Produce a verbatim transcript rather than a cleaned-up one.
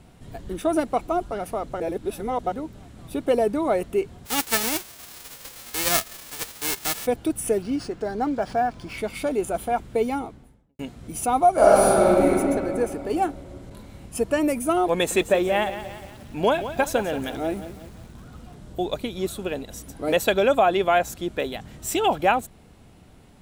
Une chose importante par rapport à l'établissement Bado, M. Pellado a été entraîné et a, et a fait toute sa vie. C'est un homme d'affaires qui cherchait les affaires payantes. Il s'en va vers la société, ça veut dire c'est payant. C'est un exemple. Oui, mais c'est payant. Moi, personnellement, oui. oh, OK, il est souverainiste. Oui. Mais ce gars-là va aller vers ce qui est payant. Si on regarde